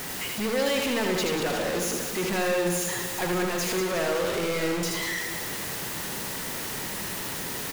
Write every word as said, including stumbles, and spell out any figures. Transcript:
You really can never change others because everyone has free will, and